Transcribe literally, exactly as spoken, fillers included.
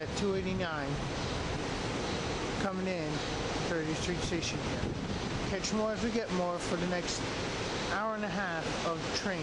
At two eighty-nine, coming in thirtieth Street Station here. Catch more as we get more for the next hour and a half of train.